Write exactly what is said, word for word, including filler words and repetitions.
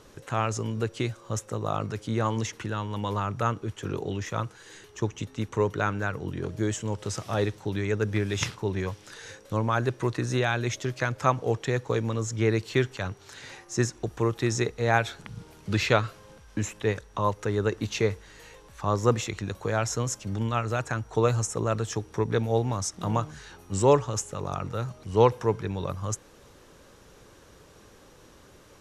tarzındaki hastalardaki yanlış planlamalardan ötürü oluşan çok ciddi problemler oluyor. Göğsün ortası ayrık oluyor ya da birleşik oluyor. Normalde protezi yerleştirirken tam ortaya koymanız gerekirken siz o protezi eğer dışa, üste, alta ya da içe fazla bir şekilde koyarsanız, ki bunlar zaten kolay hastalarda çok problem olmaz ama zor hastalarda, zor problem olan hasta